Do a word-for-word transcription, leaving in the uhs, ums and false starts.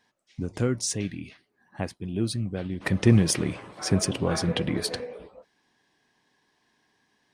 The third Sadie has been losing value continuously since it was introduced.